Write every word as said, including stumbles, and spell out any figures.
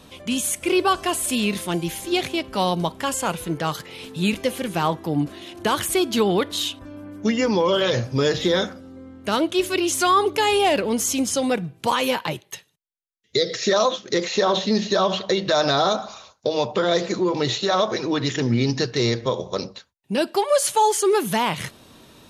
Die Skriba-kassier van die V G K Makassar vandag hier te verwelkom. Dag sê George. Goeiemôre, Mercia. Dankie vir die saamkuier, ons sien sommer baie uit. Ek self, ek self sien selfs uit daarna om 'n praatjie oor myself en oor die gemeente te hê vanoggend. Nou kom ons val sommer weg.